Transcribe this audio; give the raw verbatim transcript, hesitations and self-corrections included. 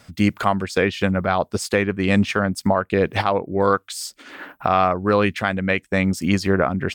deep conversation about the state of the insurance market, how it works, uh, really trying to make things easier to understand.